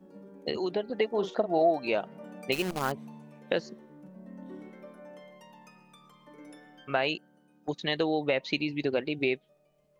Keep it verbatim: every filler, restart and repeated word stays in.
उधर तो देखो उसका वो हो गया, लेकिन वहां भाई उसने तो वो वेब सीरीज भी तो कर ली, वेब